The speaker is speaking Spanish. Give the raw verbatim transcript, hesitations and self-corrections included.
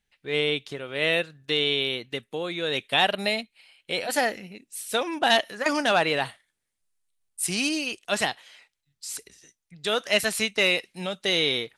Eh, quiero ver de, de pollo, de carne. Eh, o sea, eh, son va- es una variedad. Sí, o sea, s- s- yo esa sí te, no te.